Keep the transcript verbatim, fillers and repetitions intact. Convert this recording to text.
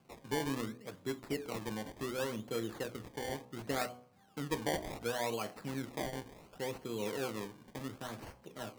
building a, a big ship on the Mosquito in thirty-second floor. We've got, in the vault, there are like twenty-five, close to or over twenty-five uh,